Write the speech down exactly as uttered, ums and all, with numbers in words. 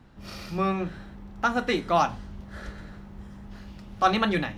มึงตั้งสติก่อนตอนนี้มันอยู่ไหน